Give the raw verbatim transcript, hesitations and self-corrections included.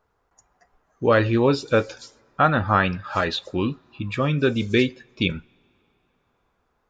While he was at Anaheim High School, he joined the debate team.